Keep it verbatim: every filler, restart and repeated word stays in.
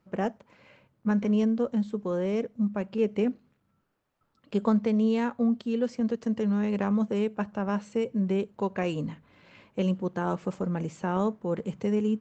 Prat, manteniendo en su poder un paquete que contenía un kilo ciento ochenta y nueve gramos de pasta base de cocaína. El imputado fue formalizado por este delito